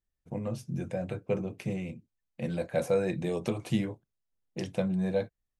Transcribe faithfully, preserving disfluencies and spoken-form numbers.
Unos, yo también recuerdo que en la casa de, de otro tío, él también era